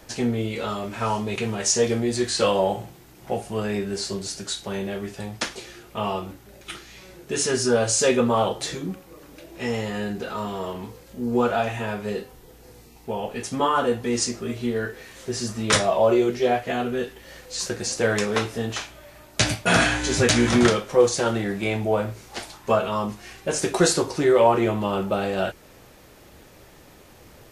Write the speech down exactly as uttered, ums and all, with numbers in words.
Asking me um, how I'm making my Sega music, so hopefully this will just explain everything. Um, this is a Sega Model two, and um, what I have it, well, it's modded basically here. This is the uh, audio jack out of it, just like a stereo eighth inch, just like you would do a Pro Sound to your Game Boy. But um, that's the Crystal Clear audio mod by uh,